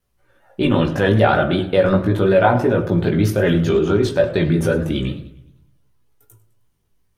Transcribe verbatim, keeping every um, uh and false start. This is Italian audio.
Inoltre gli arabi erano più tolleranti dal punto di vista religioso rispetto ai bizantini.